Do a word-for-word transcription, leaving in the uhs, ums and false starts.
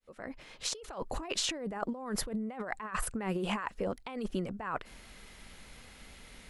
over. She felt quite sure that Lawrence would never ask Maggie Hatfield anything about